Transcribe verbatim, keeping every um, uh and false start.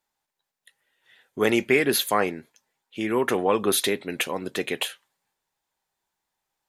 When he paid his fine, he wrote a vulgar statement on the ticket.